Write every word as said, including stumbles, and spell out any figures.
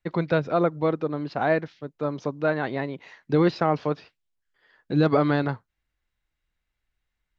كنت هسألك برضه، انا مش عارف انت مصدقني يعني. ده وش على الفاضي. لا بأمانة.